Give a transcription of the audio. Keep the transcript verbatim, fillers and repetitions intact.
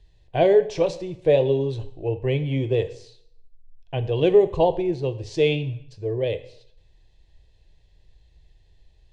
Our trusty fellows will bring you this, and deliver copies of the same to the rest.